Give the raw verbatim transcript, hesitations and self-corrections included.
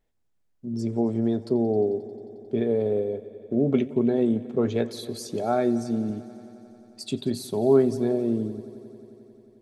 desenvolvimento é, público, né, e projetos sociais e instituições, né, e